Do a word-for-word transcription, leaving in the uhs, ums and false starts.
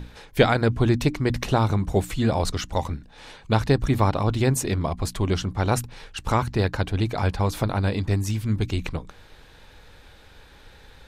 für eine Politik mit klarem Profil ausgesprochen. Nach der Privataudienz im Apostolischen Palast sprach der Katholik Althaus von einer intensiven Begegnung.